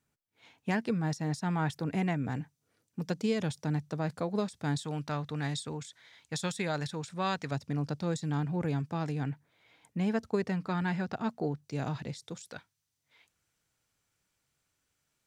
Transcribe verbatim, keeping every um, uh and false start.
Jälkimmäiseen samaistun enemmän, mutta tiedostan, että vaikka ulospäin suuntautuneisuus ja sosiaalisuus vaativat minulta toisinaan hurjan paljon, ne eivät kuitenkaan aiheuta akuuttia ahdistusta.